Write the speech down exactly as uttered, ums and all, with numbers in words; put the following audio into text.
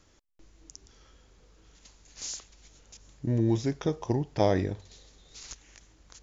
музыка крутая